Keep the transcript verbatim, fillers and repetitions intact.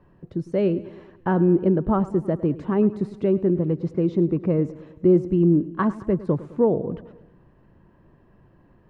to say um, in the past is that they're trying to strengthen the legislation because there's been aspects of fraud